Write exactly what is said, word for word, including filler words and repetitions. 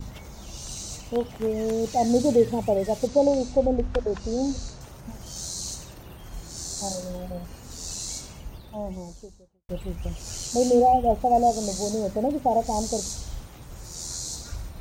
Okay, तो अम्मी को देखना पड़ेगा, तो चलो इसको मैं लिख के देती हूँ। हाँ हाँ हाँ ठीक है ठीक है ठीक है। भाई मेरा वैसा वाला वो नहीं होता ना कि सारा काम कर